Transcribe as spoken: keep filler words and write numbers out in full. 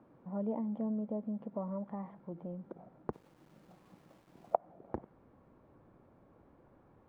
حالی انجام میدادیم که با هم قهر بودیم.